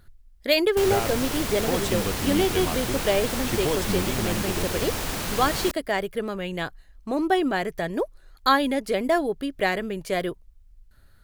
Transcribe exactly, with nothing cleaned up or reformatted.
రెండువేల తొమ్మిది జనవరిలో యునైటెడ్ వేకు ప్రయోజనం చేకూర్చేందుకు నిర్వహించబడే వార్షిక కార్యక్రమం అయిన ముంబై మారథాన్ను ఆయన జెండా ఊపి ప్రారంభించారు.